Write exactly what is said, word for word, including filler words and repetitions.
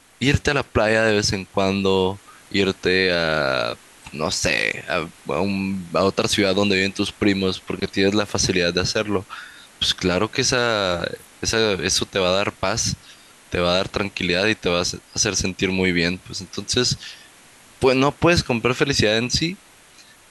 irte a la playa de vez en cuando, irte a, no sé, a, a un- a otra ciudad donde viven tus primos, porque tienes la facilidad de hacerlo, pues claro que esa, esa, eso te va a dar paz, te va a dar tranquilidad y te va a hacer hacer sentir muy bien. Pues entonces, pues no puedes comprar felicidad en sí,